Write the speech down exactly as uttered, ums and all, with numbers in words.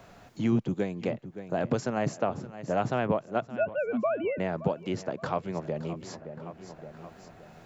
you to go and get like a personalized stuff. The last time I bought, last time I bought, then I bought this like carving of their names.